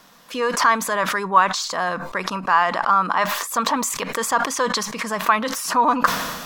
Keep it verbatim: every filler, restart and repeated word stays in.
few times that I've rewatched uh, Breaking Bad, um, I've sometimes skipped this episode just because I find it so uncomfortable.